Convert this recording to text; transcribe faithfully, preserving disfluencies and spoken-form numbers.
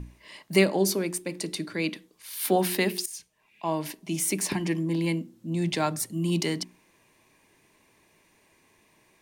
They're also expected to create four-fifths of the six hundred million new jobs needed